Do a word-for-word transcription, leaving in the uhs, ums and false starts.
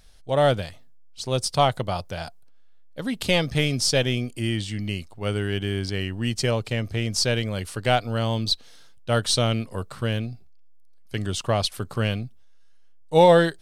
What are they? So let's talk about that. Every campaign setting is unique, whether it is a retail campaign setting like Forgotten Realms, Dark Sun, or Krynn. Fingers crossed for Krynn. Or